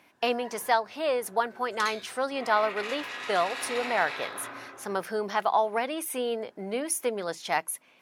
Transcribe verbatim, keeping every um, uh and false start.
aiming to sell his one point nine trillion dollars relief bill to Americans, some of whom have already seen new stimulus checks